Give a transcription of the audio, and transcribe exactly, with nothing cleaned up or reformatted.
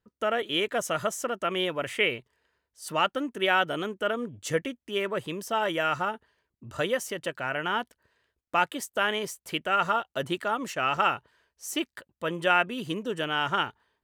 नवदशाधिकोत्तरएकसहस्रतमे वर्षे स्वातन्त्र्यादनन्तरं झटित्येव हिंसायाः भयस्य च कारणात् पाकिस्ताने स्थिताः अधिकांशाः सिख् पञ्जाबीहिन्दुजनाः